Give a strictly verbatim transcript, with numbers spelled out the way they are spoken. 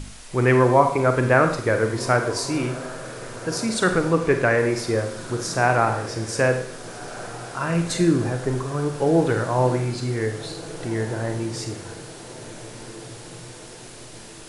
When they were walking up and down together beside the sea, the sea serpent looked at Dionysia with sad eyes and said, "I too have been growing older all these years, dear Dionysia."